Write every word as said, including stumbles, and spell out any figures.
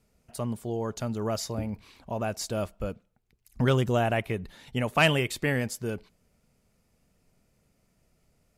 on the floor, tons of wrestling, all that stuff. But really glad I could, you know, finally experience the